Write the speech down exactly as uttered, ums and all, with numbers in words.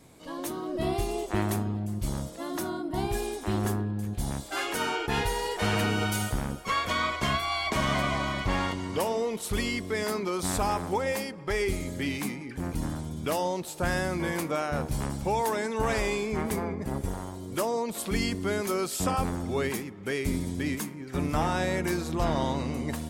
Don't sleep in the subway, baby. Don't stand in that pouring rain. Don't sleep in the subway, baby. The night is long